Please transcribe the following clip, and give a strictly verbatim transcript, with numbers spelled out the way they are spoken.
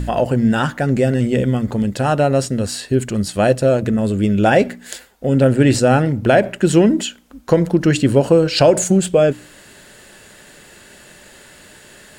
Auch im Nachgang gerne hier immer einen Kommentar da lassen, das hilft uns weiter, genauso wie ein Like. Und dann würde ich sagen, bleibt gesund, kommt gut durch die Woche, schaut Fußball.